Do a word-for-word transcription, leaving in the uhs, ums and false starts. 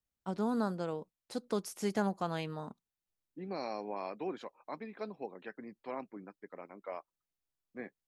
あ、どうなんだろう。ちょっと落ち着いたのかな、今。今はどうでしょう。アメリカの方が逆にトランプになってからなんか、ね、